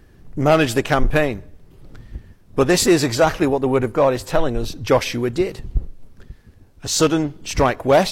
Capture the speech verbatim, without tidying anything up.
manage the campaign. But this is exactly what the Word of God is telling us Joshua did. A sudden strike west.